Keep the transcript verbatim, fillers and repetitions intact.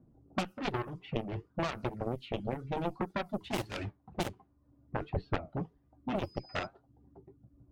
Alfredo lo uccide, ma dell'omicidio viene incolpato Cesare, che, processato, viene impiccato.